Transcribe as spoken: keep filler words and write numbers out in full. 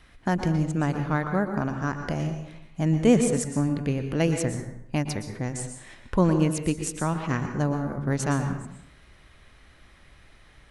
Hunting is mighty hard work on a hot day, and this is going to be a blazer, answered Chris, pulling his big straw hat lower over his eyes.